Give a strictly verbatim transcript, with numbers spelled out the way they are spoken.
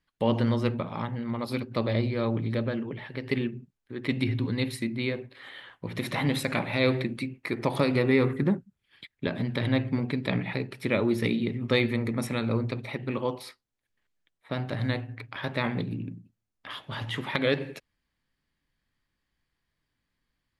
بغض النظر بقى عن المناظر الطبيعية والجبل والحاجات اللي بتدي هدوء نفسي ديت، وبتفتح نفسك على الحياة وبتديك طاقة إيجابية وكده. لا، أنت هناك ممكن تعمل حاجات كتيرة أوي زي الدايفنج مثلا لو أنت بتحب الغطس. فأنت هناك هتعمل وهتشوف حاجات.